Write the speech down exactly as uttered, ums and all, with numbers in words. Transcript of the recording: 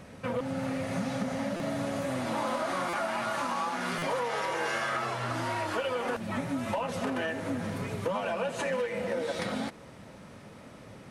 Monster Man. Right, now let's see what we can do.